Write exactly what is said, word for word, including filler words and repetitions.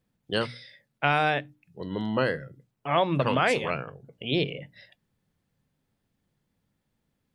Yeah. Uh, when the man I'm the man. Around. Yeah.